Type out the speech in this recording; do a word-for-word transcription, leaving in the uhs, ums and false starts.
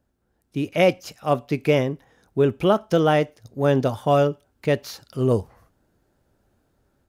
The edge of the can will block the light when the oil gets low.